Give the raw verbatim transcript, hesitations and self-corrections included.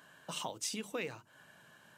好机会啊！